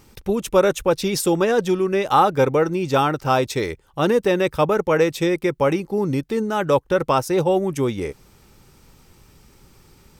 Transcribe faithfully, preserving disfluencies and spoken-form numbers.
પૂછપરછ પછી સોમયાજુલુને આ ગરબડની જાણ થાય છે અને તેને ખબર પડે છે કે પડીકું નીતિનના ડૉક્ટર પાસે હોવું જોઈએ.